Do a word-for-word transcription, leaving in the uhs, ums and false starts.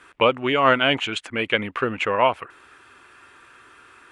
but we aren't anxious to make any premature offer.